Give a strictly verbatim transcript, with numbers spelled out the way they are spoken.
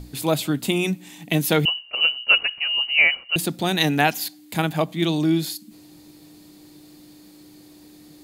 There's less routine, and so discipline, and that's kind of helped you to lose